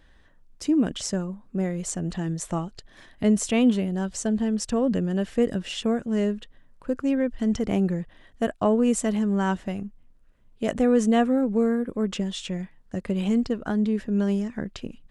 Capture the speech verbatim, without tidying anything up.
Too much so, Mary sometimes thought, and strangely enough sometimes told him in a fit of short-lived, quickly repented anger that always set him laughing. Yet there was never a word or gesture that could hint of undue familiarity